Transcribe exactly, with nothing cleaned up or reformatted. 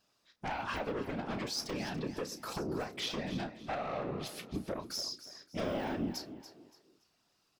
uh, how they were going to understand this collection of books. And